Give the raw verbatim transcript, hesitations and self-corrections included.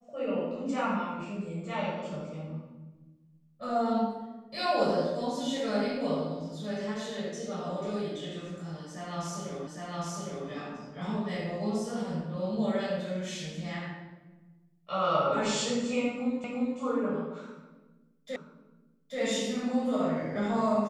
会有度假吗？比如说年假有多少天吗？嗯，因为我的公司是个英国的公司，所以它是基本欧洲一致，就是可能三到四周，三到四周这样子。然后美国公司很多默认的就是十天。呃，十天工工作日吗？对，十天工作日。然后